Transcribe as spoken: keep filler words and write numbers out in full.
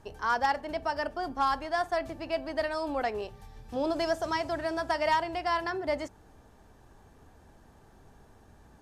ആധാരത്തിന്റെ പകർപ്പ് ബാധ്യതാ സർട്ടിഫിക്കറ്റ് വിതരണവും മുടങ്ങി. മൂന്ന് ദിവസമായി തുടരുന്ന തകരാറിന്റെ കാരണം രജിസ്റ്റർ